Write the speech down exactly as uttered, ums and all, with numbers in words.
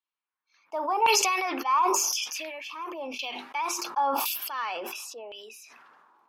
The winners then advanced to the Championship Best of Five series.